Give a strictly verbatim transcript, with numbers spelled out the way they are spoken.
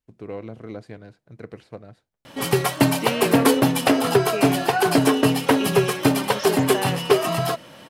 futuro las relaciones entre personas. Sí,